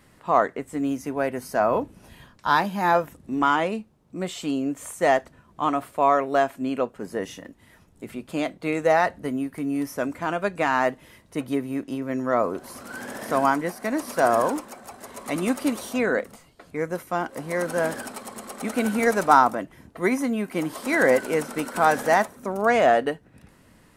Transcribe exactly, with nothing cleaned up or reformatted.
part. It's an easy way to sew. I have my machine set on a far left needle position. If you can't do that, then you can use some kind of a guide to give you even rows. So I'm just going to sew, and you can hear it. Hear the fun, hear the, you can hear the bobbin. The reason you can hear it is because that thread